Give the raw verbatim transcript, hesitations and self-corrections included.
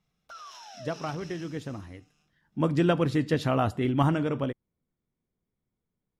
ज्या private education आहेत, मग जिल्हा परिषदच्या शाळा असतील, महानगरपालिका